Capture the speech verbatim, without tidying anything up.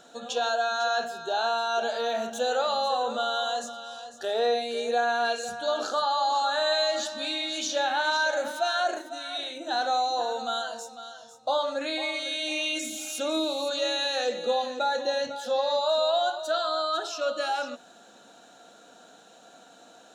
کرت در احترام است، غیر از تو خواهش پیش هر فردی حرام است. عمری سوی گنبد تو تا شدم،